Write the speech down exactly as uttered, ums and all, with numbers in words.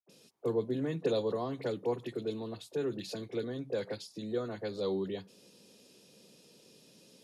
Probabilmente lavorò anche al portico del monastero di San Clemente a Castiglione a Casauria.